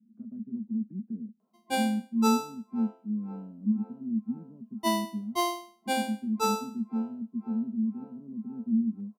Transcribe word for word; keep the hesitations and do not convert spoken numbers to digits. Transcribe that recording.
Καταχειροκροτείτε τους Αμερικάνους, μην δώσετε όπλα, καταχειροκροτείτε και άλλα του κερδίσουν, γιατί ένα χρόνο πριν θυμίζω